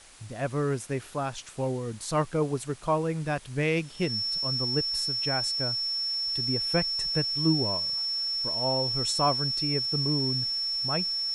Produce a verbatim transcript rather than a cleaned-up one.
And ever as they flashed forward, Sarka was recalling that vague hint on the lips of Jaska, to the effect that Bluar, for all her sovereignty of the moon, might